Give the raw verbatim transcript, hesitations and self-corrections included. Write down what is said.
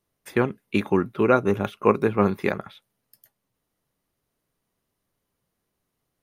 Educación y Cultura de las Cortes Valencianas.